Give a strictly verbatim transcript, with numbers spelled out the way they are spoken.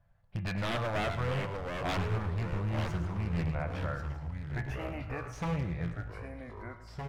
He did not elaborate on who he believes is leading that chart. But Cheney did say,